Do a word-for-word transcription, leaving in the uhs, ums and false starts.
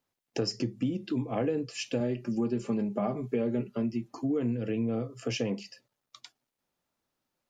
Das Gebiet um Allentsteig wurde von den Babenbergern an die Kuenringer verschenkt.